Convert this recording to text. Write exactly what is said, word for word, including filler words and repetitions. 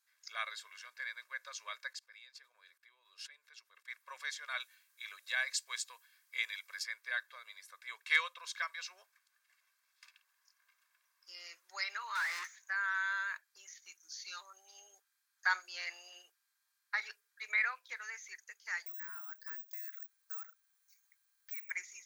la resolución teniendo en cuenta su alta experiencia como directivo docente, su perfil profesional y lo ya expuesto en el presente acto administrativo. ¿Qué otros cambios hubo? Eh, bueno, a esta institución también, hay, primero quiero decirte que hay una vacante de rector que precisamente